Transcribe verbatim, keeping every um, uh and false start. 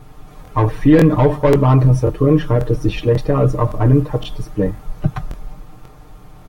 Auf vielen aufrollbaren Tastaturen schreibt es sich schlechter als auf einem Touchdisplay.